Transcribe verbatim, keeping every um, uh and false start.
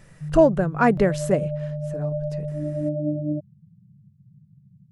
Told them, I dare say, said Albatut.